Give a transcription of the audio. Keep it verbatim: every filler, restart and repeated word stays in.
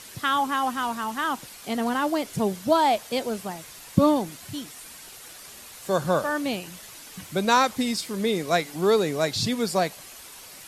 how, how, how, how, how. And then when I went to what, it was like, boom, peace. For her. For me. But not peace for me. Like, really, like, she was like,